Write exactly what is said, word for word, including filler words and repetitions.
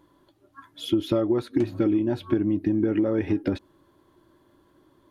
Sus aguas cristalinas permiten ver la vegetación.